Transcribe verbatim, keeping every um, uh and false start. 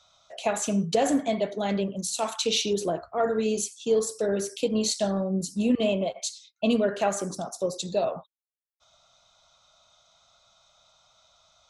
Calcium doesn't end up landing in soft tissues like arteries, heel spurs, kidney stones, you name it, anywhere calcium's not supposed to go.